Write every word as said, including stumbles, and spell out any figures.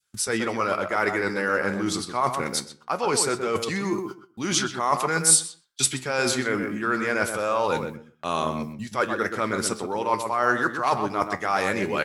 say you don't want a guy to get in there and lose his confidence. I've always said, though, if you lose your confidence just because, you know, you're in the N F L and um, you thought you're going to come in and set the world on fire, you're probably not the guy anyway.